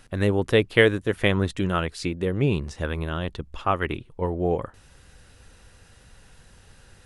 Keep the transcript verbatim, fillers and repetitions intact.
and they will take care that their families do not exceed their means, having an eye to poverty or war.